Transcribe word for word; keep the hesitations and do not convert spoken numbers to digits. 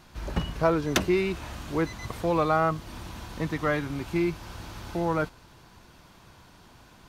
Intelligent key with a full alarm integrated in the key. Four